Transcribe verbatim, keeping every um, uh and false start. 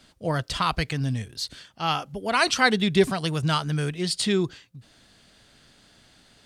or a topic in the news. Uh, but what I try to do differently with Not in the Mood is to